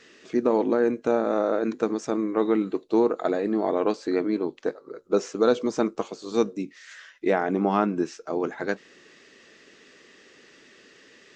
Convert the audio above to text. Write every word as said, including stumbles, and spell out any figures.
مفيدة والله. انت انت مثلا راجل دكتور، على عيني وعلى راسي، جميل وبتاع، بس بلاش مثلا التخصصات دي، يعني مهندس او الحاجات